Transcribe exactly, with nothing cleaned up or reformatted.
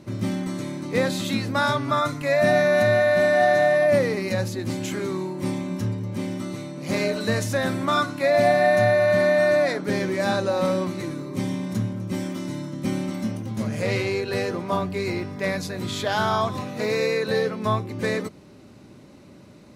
Yes, she's my monkey. Yes, it's true. Hey, listen, monkey, baby, I love you. Well, hey, little monkey, dance and shout. Hey, little monkey, baby.